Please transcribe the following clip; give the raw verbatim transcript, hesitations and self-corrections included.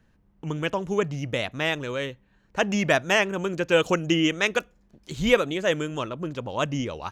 มึงไม่ต้องพูดว่าดีแบบแม่งเลยเว้ยถ้าดีแบบแม่งถ้ามึงจะเจอคนดีแม่งก็เหี้ยแบบนี้ใส่มึงหมดแล้วมึงจะบอกว่าดีเหรอวะ